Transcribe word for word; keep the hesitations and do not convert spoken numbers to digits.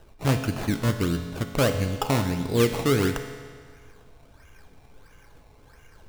How could you ever have brought him coin or a cord?